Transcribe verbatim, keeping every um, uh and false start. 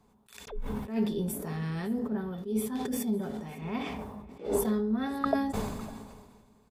Ragi instan kurang lebih satu sendok teh sama